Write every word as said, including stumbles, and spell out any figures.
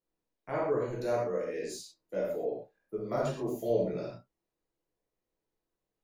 Abracadabra is, therefore, the magical formula